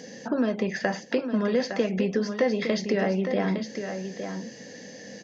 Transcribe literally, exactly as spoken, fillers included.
Emakumetik zazpik molestiak dituzte digestioa egitean.